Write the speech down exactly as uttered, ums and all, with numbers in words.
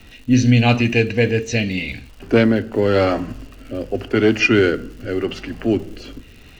изминатите две децении. Теме која оптеречује европски пут